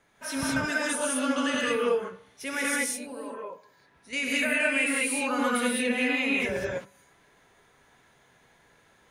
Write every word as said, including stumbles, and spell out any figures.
Fammi questo fondo dell'oro. Sei mai sicuro? Sì, veramente sicuro, non so dire niente.